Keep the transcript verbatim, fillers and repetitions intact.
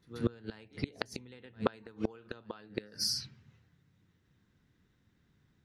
were likely assimilated by the Volga Bulgars.